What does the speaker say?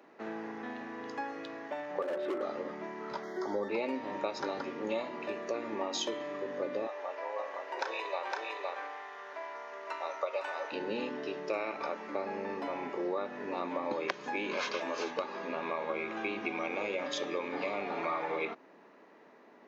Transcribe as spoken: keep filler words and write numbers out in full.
koneksi baru. Kemudian langkah selanjutnya kita masuk kepada manual manual. Nah, pada hal ini kita akan membuat nama WiFi atau merubah nama WiFi di mana yang sebelumnya nama WiFi